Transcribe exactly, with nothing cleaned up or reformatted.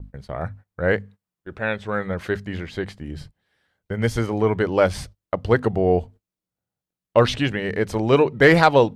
parents are, right? Your parents were in their fifties or sixties, then this is a little bit less applicable. Or excuse me, it's a little, they have a